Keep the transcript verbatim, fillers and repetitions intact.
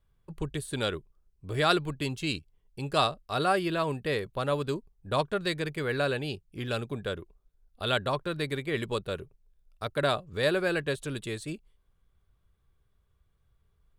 పుట్టిస్తున్నారు. భయాలు పుట్టించి ఇంకా అలా ఇలా ఉంటే పనవదు డాక్టర్ దగ్గరికి వెళ్ళాలని ఈళ్ళనుకుంటారు. అలా డాక్టర్ దగ్గరికి వెళ్ళిపోతారు. అక్కడ వేల వేల టెస్టులు చేసి